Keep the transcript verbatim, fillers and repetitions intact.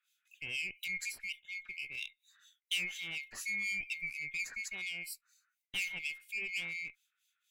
Okay, and just get calculated. I have two of the Disney channels. I have a few of them.